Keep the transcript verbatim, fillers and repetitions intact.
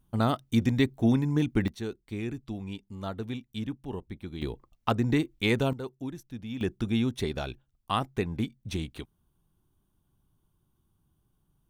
ണ ഇതിന്റെ കൂനിന്മേൽ പിടിച്ച് കേറിത്തൂങ്ങി നടുവിൽ ഇരിപ്പുറപ്പിക്കുകയോ അതിന്റെ ഏതാണ്ട് ഒരു സ്ഥിതിയിലെത്തുകയോ ചെയ്താൽ ആ തെണ്ടി ജയിക്കും